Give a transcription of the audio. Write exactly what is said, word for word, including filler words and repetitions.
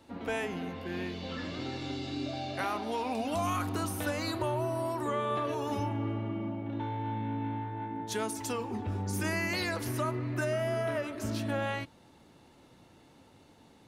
baby, and we'll walk the same old road just to see if something's changed.